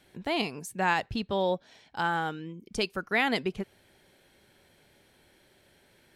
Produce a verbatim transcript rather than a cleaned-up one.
things that people um, take for granted because